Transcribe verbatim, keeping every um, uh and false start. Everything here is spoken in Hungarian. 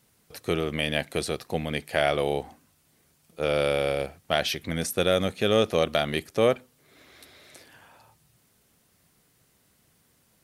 körülmények között kommunikáló ö, másik miniszterelnök jelölt, Orbán Viktor.